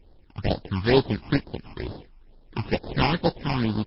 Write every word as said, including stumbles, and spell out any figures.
about converting frequency is that private